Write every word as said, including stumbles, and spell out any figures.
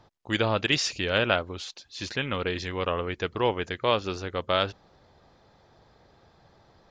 Kui tahad riski ja elevust, siis lennureisi korral võite proovida kaaslasega pääseda